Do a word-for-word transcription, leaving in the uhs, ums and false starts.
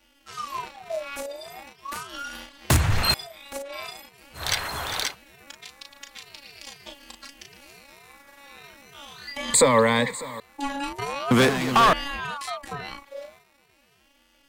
It's all right. It's all right.